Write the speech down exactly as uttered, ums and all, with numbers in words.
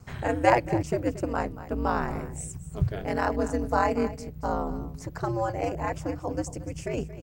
And that contributed to my demise. Okay. And I was invited um, to come on a actually holistic retreat.